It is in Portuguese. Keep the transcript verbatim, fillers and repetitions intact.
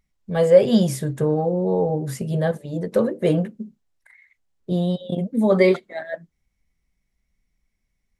Mas é isso, tô seguindo a vida, tô vivendo e não vou deixar.